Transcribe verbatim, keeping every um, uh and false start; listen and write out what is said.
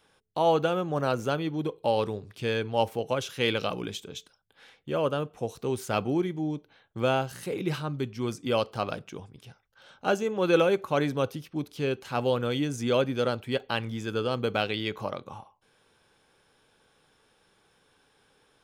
آدم منظمی بود و آروم که مافوقاش خیلی قبولش داشتن. یه آدم پخته و صبوری بود و خیلی هم به جزئیات توجه میکرد. از این مدل‌های کاریزماتیک بود که توانایی زیادی دارن توی انگیزه دادن به بقیه کاراگاه‌ها.